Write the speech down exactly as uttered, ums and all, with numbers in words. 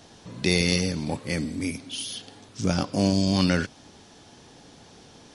عده مهمی است و اون